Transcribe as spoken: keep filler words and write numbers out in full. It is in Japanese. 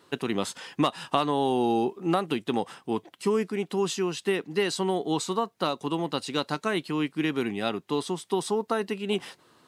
ております。まあ、あのなんといっても教育に投資をしてでその育った子どもたちが高い教育レベルにあるとそうすると相対的に